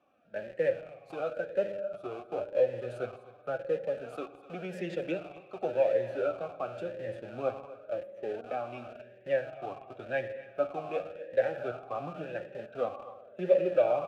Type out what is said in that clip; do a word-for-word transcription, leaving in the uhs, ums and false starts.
Đáng kể giữa các cấp dưới của Anderson và cơ quan dân sự, bê bê xê cho biết các cuộc gọi giữa các quan chức nhà số mười ở phố Downing, nhà của Thủ tướng Anh và cung điện đã vượt quá mức liên lạc thông thường. Hy vọng lúc đó